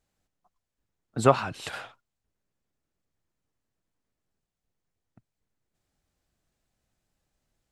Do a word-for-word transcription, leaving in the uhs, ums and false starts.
زحل.